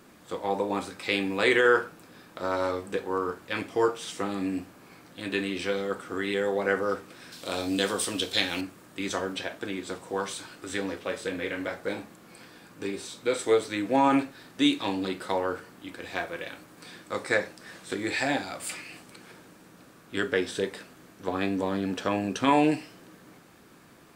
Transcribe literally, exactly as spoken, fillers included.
So all the ones that came later uh, that were imports from Indonesia or Korea or whatever, um, never from Japan. These are Japanese, of course. It was the only place they made them back then. These, this was the one, the only color you could have it in. Okay, so you have your basic volume, volume, tone, tone.